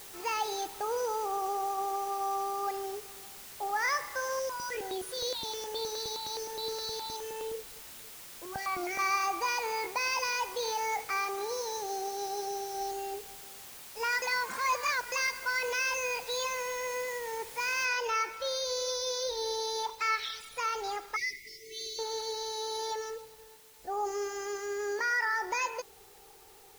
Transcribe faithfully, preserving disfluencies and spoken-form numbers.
زيتون وطور سينين وهذا البلد الأمين لقد خلقنا الإنسان في أحسن تقويم ثم رددناه